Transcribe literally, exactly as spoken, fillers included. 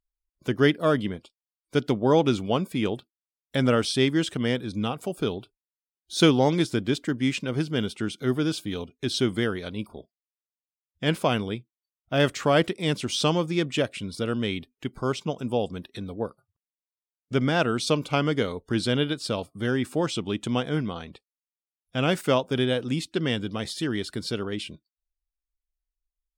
the great argument that the world is one field and that our Savior's command is not fulfilled so long as the distribution of his ministers over this field is so very unequal. And finally, I have tried to answer some of the objections that are made to personal involvement in the work. The matter some time ago presented itself very forcibly to my own mind, and I felt that it at least demanded my serious consideration.